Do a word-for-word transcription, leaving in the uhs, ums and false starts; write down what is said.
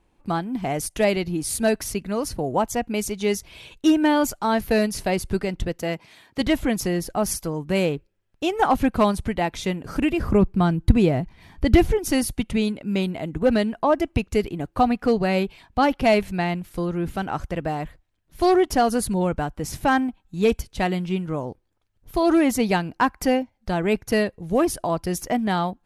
has traded his smoke signals for WhatsApp messages, emails, iPhones, Facebook and Twitter. The differences are still there. In the Afrikaans production Groet die Grotman two, the differences between men and women are depicted in a comical way by caveman Fulru van Achterberg. Fulru tells us more about this fun yet challenging role. Fulru is a young actor, director, voice artist and now